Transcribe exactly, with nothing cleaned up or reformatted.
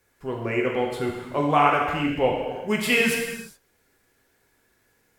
relatable to a lot of people, which is